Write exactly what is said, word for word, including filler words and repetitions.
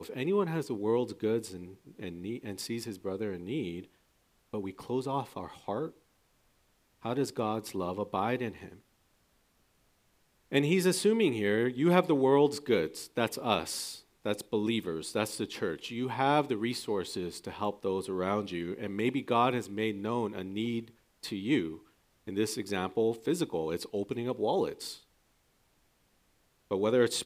If anyone has the world's goods and, and, need, and sees his brother in need, but we close off our heart, how does God's love abide in him? And he's assuming here, you have the world's goods. That's us. That's believers. That's the church. You have the resources to help those around you, and maybe God has made known a need to you. In this example, physical. It's opening up wallets. But whether it's